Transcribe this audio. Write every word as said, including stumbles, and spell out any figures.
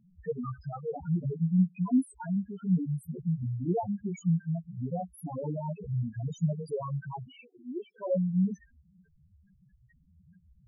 gemacht habe, da anwenden ganz einfache Lebensmittel wie Mehl am Küchentisch oder Sauerlage in die Kaltschnelle so am Tag nicht